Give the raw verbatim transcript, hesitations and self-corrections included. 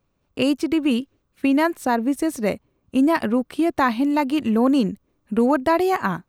HDB finance services ᱨᱮ ᱤᱧᱟᱜ ᱨᱩᱠᱷᱣᱟᱹ ᱛᱟᱦᱮᱸᱱ ᱞᱟᱹᱜᱤᱛ ᱞᱳᱱ ᱤᱧ ᱨᱩᱣᱟᱹᱲ ᱫᱟᱲᱮᱭᱟᱜᱼᱟ ?